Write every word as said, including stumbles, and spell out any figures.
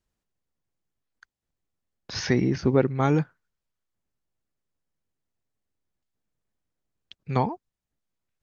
Sí, súper mala. ¿No?